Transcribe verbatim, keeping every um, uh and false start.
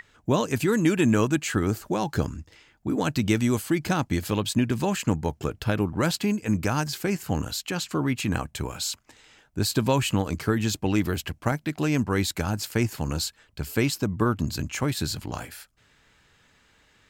Well, if you're new to Know the Truth, welcome. We want to give you a free copy of Philip's new devotional booklet titled Resting in God's Faithfulness, just for reaching out to us. This devotional encourages believers to practically embrace God's faithfulness to face the burdens and choices of life.